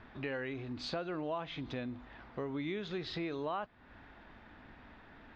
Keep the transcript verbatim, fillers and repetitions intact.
dairy in southern Washington, where we usually see a lot